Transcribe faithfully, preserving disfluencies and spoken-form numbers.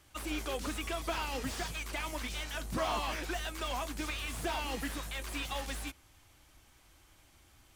Ego, cause he can bow. We shut it down when we enter bro. Let them know how we do it in South. We took M C overseas.